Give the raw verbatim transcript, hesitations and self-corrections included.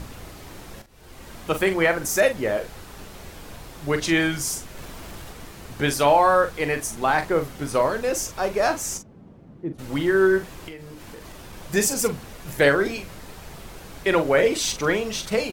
the thing we haven't said yet, which is bizarre in its lack of bizarreness, I guess. It's weird in... This is a very, in a way, strange take